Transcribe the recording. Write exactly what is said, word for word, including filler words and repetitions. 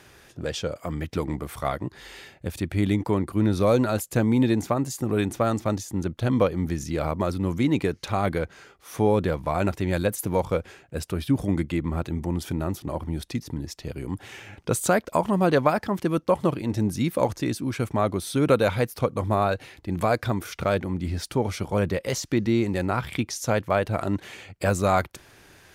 Geldwäscheermittlungen befragen. F D P, Linke und Grüne sollen als Termine den zwanzigsten oder den zweiundzwanzigsten September im Visier haben, also nur wenige Tage vor der Wahl, nachdem ja letzte Woche es Durchsuchungen gegeben hat im Bundesfinanz- und auch im Justizministerium. Das zeigt auch nochmal, der Wahlkampf, der wird doch noch intensiv. Auch C S U-Chef Markus Söder, der heizt heute nochmal den Wahlkampfstreit um die historische Rolle der S P D in der Nachkriegszeit weiter an. Er sagt,